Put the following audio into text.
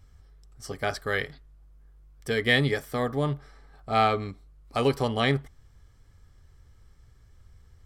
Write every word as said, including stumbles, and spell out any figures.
It's like, that's great. Do it again, you get a third one. Um, I looked online.